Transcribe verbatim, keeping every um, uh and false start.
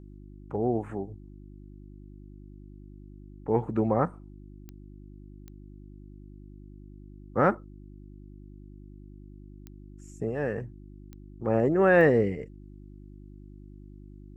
Polvo. Porco do mar? Hã? Sim, é. Mas aí não é.